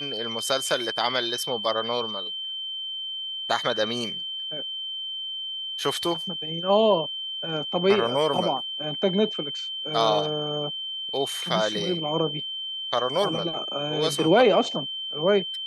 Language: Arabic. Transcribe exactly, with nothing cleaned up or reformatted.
المسلسل اللي اتعمل اللي اسمه بارانورمال بتاع احمد امين. آه، شفته؟ احمد عين اه آه، طبيعي بارانورمال. طبعا، آه، انتاج نتفليكس. اه. آه اوف كان اسمه ايه عليه. بالعربي؟ اه لا بارانورمال. لا، هو آه، دي اسمه بار... روايه اصلا، روايه.